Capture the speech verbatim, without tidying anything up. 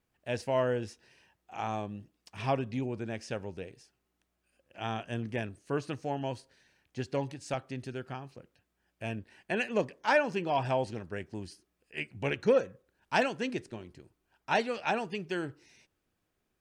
as far as um, how to deal with the next several days. Uh, and again, first and foremost, just don't get sucked into their conflict. And and look, I don't think all hell's going to break loose, it, but it could. I don't think it's going to. I don't. I don't think they're.